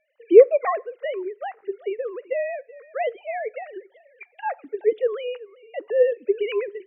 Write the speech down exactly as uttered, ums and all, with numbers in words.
You can also say you'd like to see them with their red hair again, not sufficiently at the beginning of the